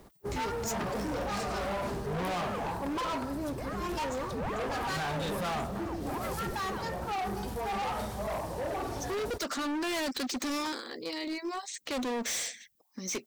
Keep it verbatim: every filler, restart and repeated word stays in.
엄마가 무슨 장난이야? 안 됐어.そういうこと考えるときたまにありますけど、